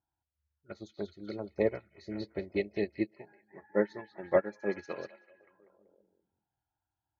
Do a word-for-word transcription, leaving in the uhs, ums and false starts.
La suspensión delantera es independiente de tipo MacPherson con barra estabilizadora.